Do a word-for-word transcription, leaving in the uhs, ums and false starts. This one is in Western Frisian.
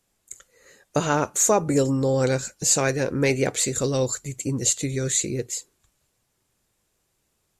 We ha foarbylden noadich, sei de mediapsycholoog dy't yn de studio siet.